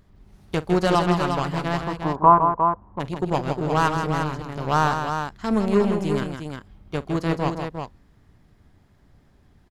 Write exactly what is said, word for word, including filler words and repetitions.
เดี๋ยวกูจะลองไปถามบอสให้ก็ได้กูก็อย่างที่กูบอกว่ากูว่างใช่ไหมแต่ว่าถ้ามึงยุ่งจริงๆอ่ะเดี๋ยวกูจะบอก